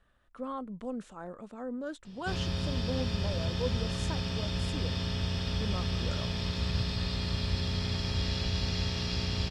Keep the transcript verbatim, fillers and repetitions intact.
grand bonfire of our most worshipful Lord Mayor will be a sight worth seeing, remarked the Earl.